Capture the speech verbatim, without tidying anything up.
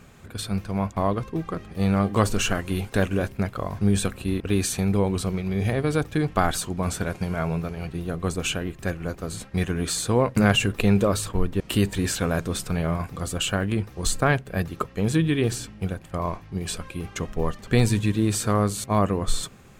Köszöntöm a hallgatókat. Én a gazdasági területnek a műszaki részén dolgozom, mint műhelyvezető. Pár szóban szeretném elmondani, hogy így a gazdasági terület az miről is szól. Elsőként az, hogy két részre lehet osztani a gazdasági osztályt. Egyik a pénzügyi rész, illetve a műszaki csoport. A pénzügyi rész az arról